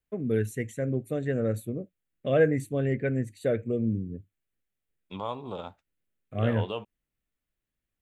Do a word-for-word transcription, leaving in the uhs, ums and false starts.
Böyle seksen doksan jenerasyonu halen İsmail Yakan'ın eski şarkılarını dinliyor. Valla. Ya o Aynen. da